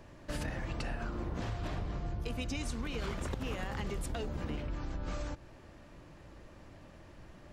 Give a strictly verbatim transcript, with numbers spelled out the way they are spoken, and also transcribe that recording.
Fairy tale. If it is real, it's here and it's opening.